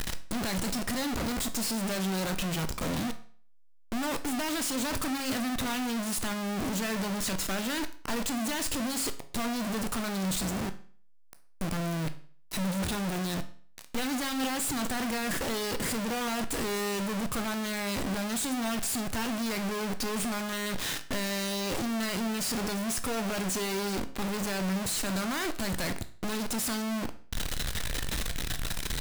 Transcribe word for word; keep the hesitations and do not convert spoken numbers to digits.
No tak, taki krem, powiem, czy to się zdarzy raczej rzadko, nie? No, zdarza się rzadko, no i ewentualnie gdzieś tam żel do mycia twarzy, ale czy widziałaś kiedyś tonik do wykonania mężczyzny? Chyba nie. Chyba wygląda nie. Ja widziałam raz na targach y, hydrolat y, dedykowany dla mężczyzn, ale to są targi, jakby tu już mamy y, inne, inne środowisko, bardziej powiedziałabym świadome. Tak, tak. No i to są